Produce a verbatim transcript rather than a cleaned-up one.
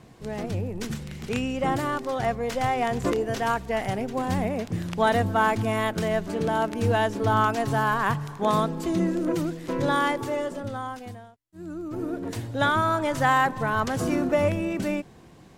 Rain. Eat an apple every day and see the doctor anyway. What if I can't live to love you as long as I want to? Life isn't long enough, long as I promise you, baby.